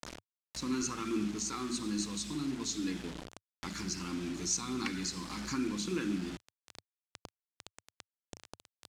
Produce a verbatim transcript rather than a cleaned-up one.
선한 사람은 그 쌓은 선에서 선한 것을 내고 악한 사람은 그 쌓은 악에서 악한 것을 내느니라.